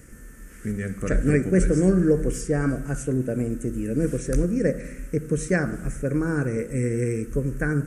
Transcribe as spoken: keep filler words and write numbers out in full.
Quindi ancora cioè, noi questo presto. Non lo possiamo assolutamente dire, noi possiamo dire e possiamo affermare eh, con tanta